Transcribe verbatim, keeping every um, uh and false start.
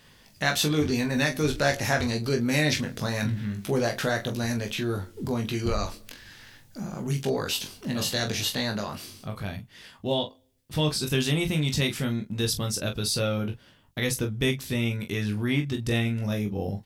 Absolutely, and then that goes back to having a good management plan mm-hmm. for that tract of land that you're going to uh, uh, reforest and okay. establish a stand on. Okay. Well, folks, if there's anything you take from this month's episode, I guess the big thing is read the dang label.